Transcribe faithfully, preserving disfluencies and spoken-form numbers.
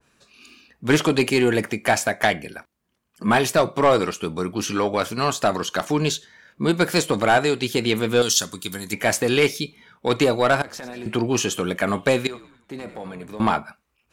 βρίσκονται κυριολεκτικά στα κάγκελα. Μάλιστα, ο πρόεδρος του Εμπορικού Συλλόγου Αθηνών, Σταύρος Καφούνης, μου είπε χθες το βράδυ ότι είχε διαβεβαιώσεις από κυβερνητικά στελέχη ότι η αγορά θα ξαναλειτουργούσε στο λεκανοπέδιο την επόμενη εβδομάδα.